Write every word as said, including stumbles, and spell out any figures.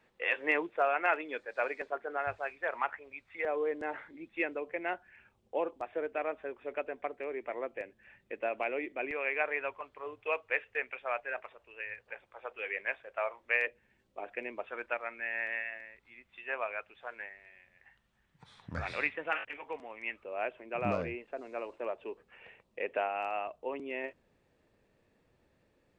ez ne hutza dana, dinot, eta horiken saltzen dana zakizer, margin gitzia hoena, gitzian daukena, hor, baserretarran zeukaten parte hori parlaten. Eta balio gehigarri daukon produktua beste enpresa batera pasatu de, pasatu de bien, ez? Eta hor, be, ba, azkenen baserretarran e, iritzize, ba, gehatu zen, e, ba, hori zen zan egoko movimiento, ez? Oindala hori zen, oindala urte batzuk. Eta oine,